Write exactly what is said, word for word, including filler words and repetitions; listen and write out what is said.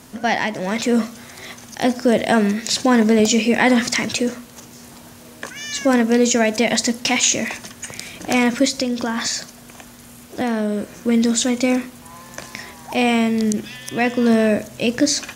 But I don't want to. I could um, spawn a villager here. I don't have time to. Spawn a villager right there as the cashier. And I put stained glass uh, windows right there. And regular acres.